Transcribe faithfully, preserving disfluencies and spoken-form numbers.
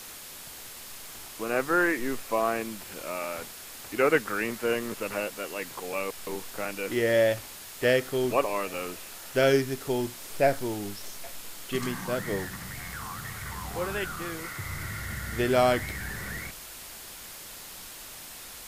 Whenever you find, uh, you know the green things that ha that like glow, kind of? Yeah, they're called... What are those? Those are called Sevils. Jimmy Seville. What do they do? They like...